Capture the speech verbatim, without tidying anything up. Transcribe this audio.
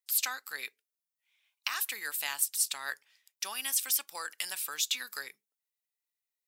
Start group. After your fast start, join us for support in the first year group.